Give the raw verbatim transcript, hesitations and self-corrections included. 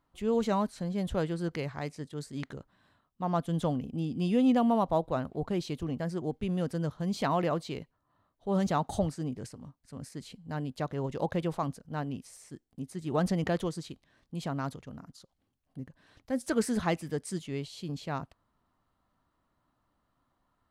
觉得我想要呈现出来就是给孩子就是一个妈妈尊重你，你你愿意让妈妈保管，我可以协助你，但是我并没有真的很想要了解或很想要控制你的什么什么事情，那你交给我就 OK 就放着，那你是你自己完成你该做的事情，你想拿走就拿走那个，但是这个是孩子的自觉性下